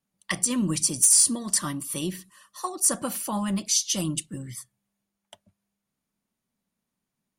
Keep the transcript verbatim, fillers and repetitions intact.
A dim-witted small-time thief holds up a foreign exchange booth.